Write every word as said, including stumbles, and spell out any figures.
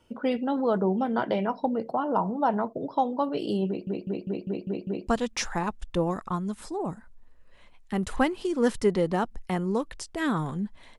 cream nó vừa đủ mà nó để nó không bị quá lỏng và nó cũng không có bị bị bị bị bị bị bị bị. But a trap door on the floor. And when he lifted it up and looked down,